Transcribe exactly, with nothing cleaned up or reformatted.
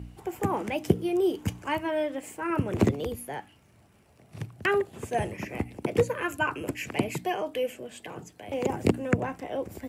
before. Make it unique. I've added a farm underneath it. Now furnish it. It doesn't have that much space, but it'll do for a start space. Okay, that's going to wrap it up for